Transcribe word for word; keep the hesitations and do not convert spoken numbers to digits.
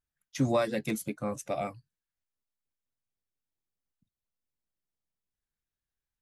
Tu voyages à quelle fréquence par an?